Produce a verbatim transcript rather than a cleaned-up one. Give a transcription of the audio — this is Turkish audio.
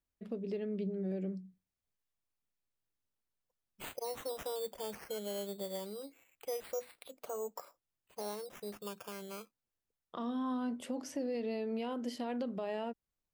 yapabilirim bilmiyorum. İstersen sana bir tavsiye verebilirim. Köri soslu tavuk sever misiniz, makarna? Aa çok severim. Ya dışarıda bayağı